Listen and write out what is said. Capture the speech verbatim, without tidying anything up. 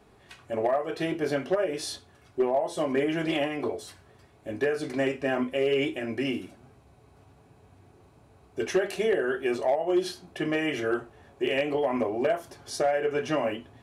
And while the tape is in place, we'll also measure the angles and designate them A and B. The trick here is always to measure the angle on the left side of the joint